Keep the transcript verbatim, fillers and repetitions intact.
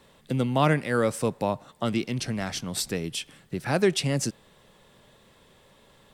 in the modern era of football on the international stage. They've had their chances.